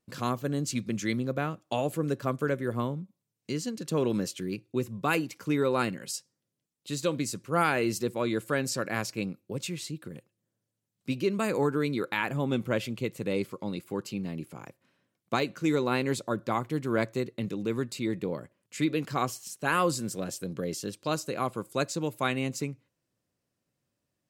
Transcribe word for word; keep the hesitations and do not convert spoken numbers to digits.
confidence you've been dreaming about, all from the comfort of your home, isn't a total mystery with Byte clear aligners. Just don't be surprised if all your friends start asking, what's your secret? Begin by ordering your at-home impression kit today for only fourteen ninety-five dollars. Byte clear aligners are doctor-directed and delivered to your door. Treatment costs thousands less than braces, plus they offer flexible financing.